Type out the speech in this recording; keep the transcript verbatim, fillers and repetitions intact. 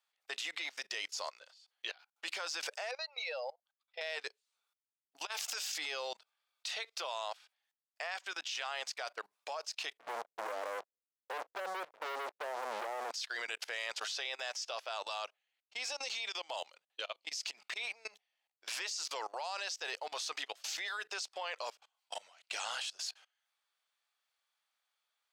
that you gave the dates on this. Yeah. Because if Evan Neal had left the field ticked off after the Giants got their butts kicked by Colorado, and screaming at fans or saying that stuff out loud, he's in the heat of the moment. Yep. He's competing. This is the rawness that it, almost some people fear at this point of, oh my gosh, this